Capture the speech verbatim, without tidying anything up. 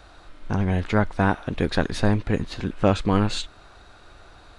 And I'm going to drag that and do exactly the same, put it into the first minus.